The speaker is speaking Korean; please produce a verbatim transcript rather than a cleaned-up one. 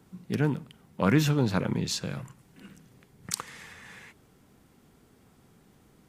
이런 어리석은 사람이 있어요.